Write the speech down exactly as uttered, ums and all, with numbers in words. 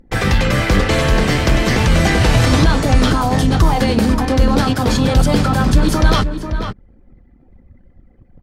なんて大きな声で言うことではないかもしれませんから、